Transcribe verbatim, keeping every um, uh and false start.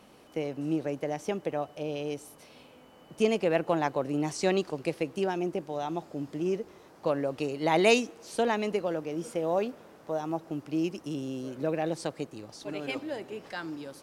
este, mi reiteración, pero es, tiene que ver con la coordinación y con que efectivamente podamos cumplir con lo que la ley, solamente con lo que dice hoy, podamos cumplir y lograr los objetivos. Por ejemplo, ¿de qué cambios